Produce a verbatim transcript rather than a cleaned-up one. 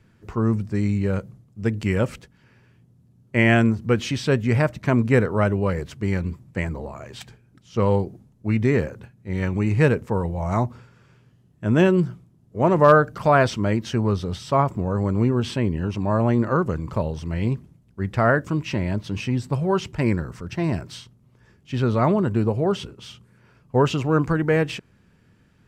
approved the uh, the gift, and but she said you have to come get it right away. It's being vandalized. So we did, and we hid it for a while, and then one of our classmates who was a sophomore when we were seniors, Marlene Irvin, calls me, retired from Chance, and she's the horse painter for Chance. She says, I want to do the horses. Horses were in pretty bad shape.